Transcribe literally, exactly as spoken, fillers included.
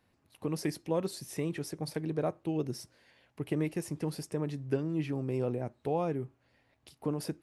Quando você explora o suficiente, você consegue liberar todas. Porque meio que assim, tem um sistema de dungeon meio aleatório, que quando você